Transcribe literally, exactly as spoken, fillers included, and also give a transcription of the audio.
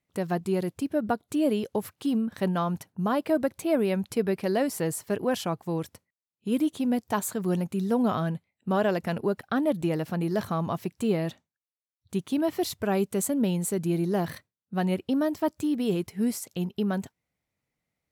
wat deur 'n tipe bakterie of kiem genaamd Mycobacterium tuberculosis veroorsaak word. Hierdie kieme tas gewoonlik die longe aan, maar hulle kan ook ander dele van die liggaam affekteer. Die kieme versprei tussen mense deur die lug, wanneer iemand wat T B het hoes en iemand